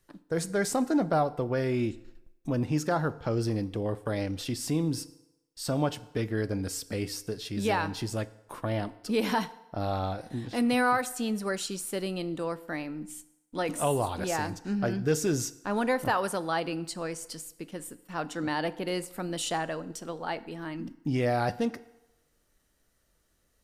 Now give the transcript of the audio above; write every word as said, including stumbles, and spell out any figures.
There's there's something about the way when he's got her posing in door frames, she seems so much bigger than the space that she's yeah. in. She's like cramped. Yeah. Uh, and there are scenes where she's sitting in door frames. Like a lot of yeah. scenes. Mm-hmm. Like this is. I wonder if that was a lighting choice, just because of how dramatic it is from the shadow into the light behind. Yeah, I think